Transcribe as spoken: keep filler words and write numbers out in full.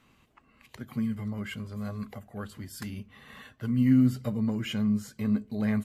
the Queen of Emotions. And then, of course, we see the Muse of Emotions in Lance